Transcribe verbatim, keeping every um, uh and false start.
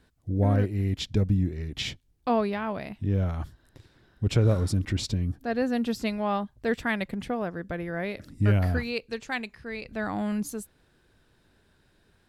Y H W H. Oh, Yahweh. Yeah. Which I thought was interesting. That is interesting. Well, they're trying to control everybody, right? Yeah. Or create. They're trying to create their own system.